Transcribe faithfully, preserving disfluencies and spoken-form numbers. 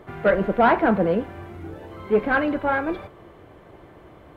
Burton Supply Company. The accounting department?